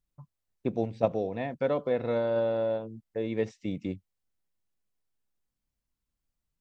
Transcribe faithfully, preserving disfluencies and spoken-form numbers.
tipo un sapone, però per, eh, per i vestiti.